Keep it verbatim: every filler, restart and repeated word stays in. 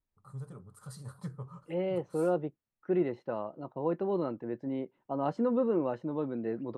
組み立てるの難しいなっていうのは。ええ、それはびっくりでした。なんかホワイトボードなんて別に、あの、足の部分は足の部分でも